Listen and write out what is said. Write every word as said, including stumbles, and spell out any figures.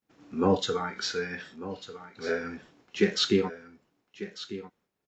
motorbike safe, motorbike um, jet ski on, um, jet ski on.